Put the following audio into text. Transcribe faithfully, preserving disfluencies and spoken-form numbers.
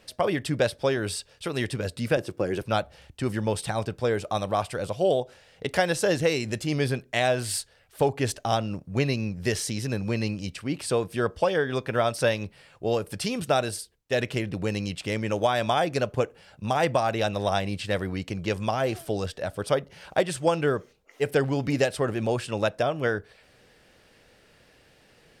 It's probably your two best players, certainly your two best defensive players, if not two of your most talented players on the roster as a whole. It kind of says, hey, the team isn't as focused on winning this season and winning each week. So if you're a player, you're looking around saying, well, if the team's not as dedicated to winning each game, you know, why am I going to put my body on the line each and every week and give my fullest effort? So I, I just wonder if there will be that sort of emotional letdown where